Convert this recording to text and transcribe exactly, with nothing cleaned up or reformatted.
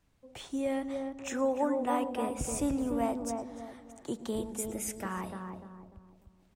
appear drawn like a silhouette against the sky.